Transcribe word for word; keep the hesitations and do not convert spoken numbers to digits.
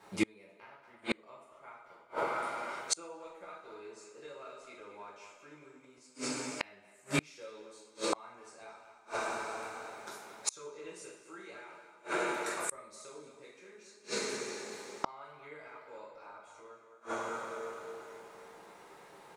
doing an app review of Crackle. So what Crackle is, it allows you to watch free movies and free shows on this app. So it is a free app from Sony Pictures on your Apple App Store.